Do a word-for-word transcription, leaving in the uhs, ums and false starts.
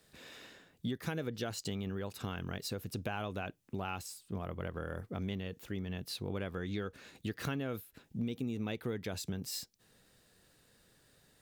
you're kind of adjusting in real time, right? So if it's a battle that lasts whatever, a minute, three minutes, or whatever, you're you're kind of making these micro adjustments